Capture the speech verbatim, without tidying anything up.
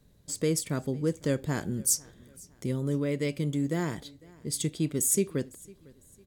space travel with their patents. The only way they can do that is to keep it secret.